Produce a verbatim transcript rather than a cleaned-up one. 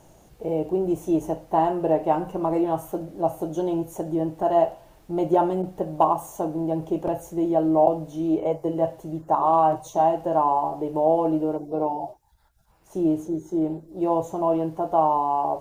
E quindi sì, settembre, che anche magari una sta- la stagione inizia a diventare mediamente bassa, quindi anche i prezzi degli alloggi e delle attività, eccetera, dei voli dovrebbero... Sì, sì, sì, io sono orientata